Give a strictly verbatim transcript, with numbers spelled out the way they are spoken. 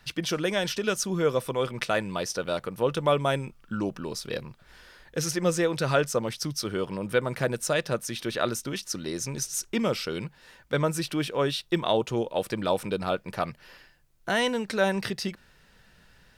Ich bin schon länger ein stiller Zuhörer von eurem kleinen Meisterwerk und wollte mal mein Lob loswerden. Es ist immer sehr unterhaltsam, euch zuzuhören, und wenn man keine Zeit hat, sich durch alles durchzulesen, ist es immer schön, wenn man sich durch euch im Auto auf dem Laufenden halten kann. Einen kleinen Kritik...